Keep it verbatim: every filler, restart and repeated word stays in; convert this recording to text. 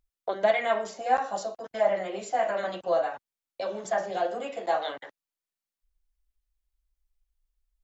Ondare nagusia Jasokundearen eliza erromanikoa da, egun sasi galdurik dagoena.